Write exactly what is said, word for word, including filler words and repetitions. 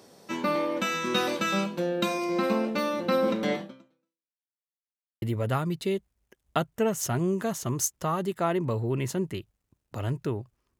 यदि वदामि चेत् अत्र सङ्घसंस्थादिकानि बहूनि सन्ति, परन्तु